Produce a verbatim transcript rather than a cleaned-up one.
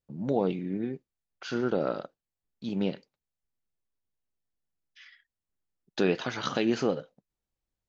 墨鱼汁的意面，对，它是黑色的。